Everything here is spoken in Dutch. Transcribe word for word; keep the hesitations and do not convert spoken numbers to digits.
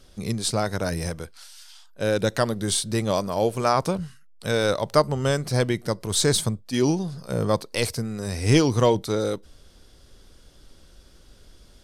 in de slagerij hebben. Uh, daar kan ik dus dingen aan overlaten. Uh, op dat moment heb ik dat proces van Tiel, uh, wat echt een heel groot uh,